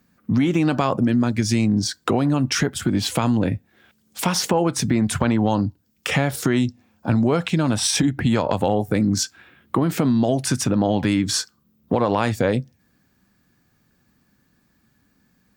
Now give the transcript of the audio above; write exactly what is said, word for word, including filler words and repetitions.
reading about them in magazines, going on trips with his family. Fast forward to being twenty-one, carefree, and working on a super yacht of all things, going from Malta to the Maldives. What a life, eh?